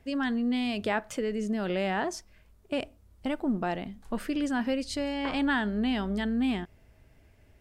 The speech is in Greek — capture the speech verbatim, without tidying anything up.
Δήμα αν είναι και άπτεται της νεολαίας, ε, ρε κουμπάρε, οφείλεις να φέρεις και ένα νέο, μια νέα.